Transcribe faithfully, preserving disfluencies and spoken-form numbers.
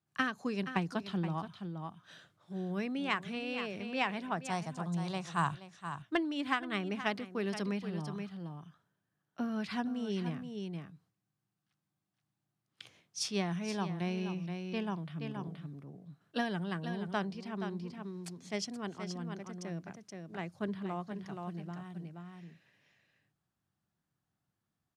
อ่ะคุยกันไปก็ทะเลาะทะเลาะโหยไม่อยากให้ไม่อยากให้ถอดใจกับตรงนี้เลยค่ะมันมีทางไหนไหมคะที่คุยแล้วจะไม่ทะเลาะจะไม่ทะเลาะเออถ้ามีเนี่ยเชียร์ให้ลองได้ได้ลองทำได้ลองทำดูเลยหลังๆตอนที่ทำตอนที่ทำเซสชั่นวันออนวันก็จะเจอแบบหลายคนทะเลาะกันทะเลาะในบ้านในบ้าน